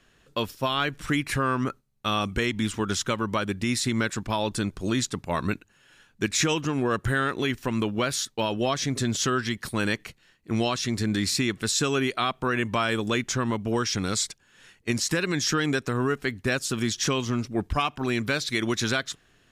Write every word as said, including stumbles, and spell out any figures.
of five preterm uh, babies were discovered by the D C Metropolitan Police Department. The children were apparently from the West uh, Washington Surgery Clinic in Washington, D C, a facility operated by the late-term abortionist. Instead of ensuring that the horrific deaths of these children were properly investigated, which is actually